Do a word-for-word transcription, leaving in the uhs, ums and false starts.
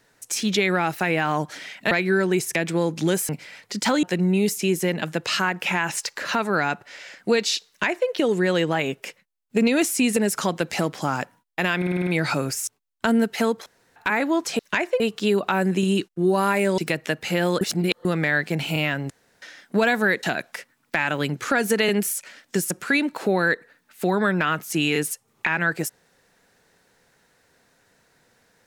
T J Raphael, a regularly scheduled listener, to tell you the new season of the podcast Cover Up, which I think you'll really like. The newest season is called The Pill Plot, and I'm your host. On The Pill Plot, I will take, I think, take you on the wild to get the pill into American hands. Whatever it took, battling presidents, the Supreme Court, former Nazis, anarchists.